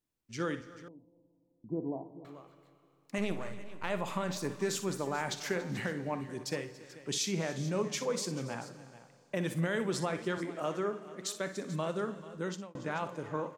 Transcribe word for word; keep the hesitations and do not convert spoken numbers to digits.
Jury, good luck. Good luck. Anyway, I have a hunch that this was the last trip Mary wanted to take, but she had no choice in the matter. And if Mary was like every other expectant mother, there's no doubt that her